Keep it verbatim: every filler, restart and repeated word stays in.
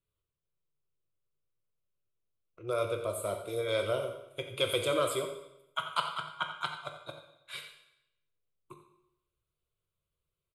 Nada te pasaste, de verdad. ¿Qué fecha nació?